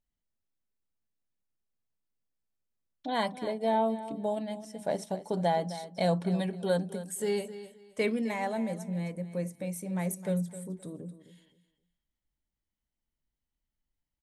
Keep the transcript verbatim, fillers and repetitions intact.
Ah, que legal, que bom, né, que você faz faculdade. É, o primeiro plano tem que ser terminar ela mesmo, né? Depois pense em mais planos pro futuro.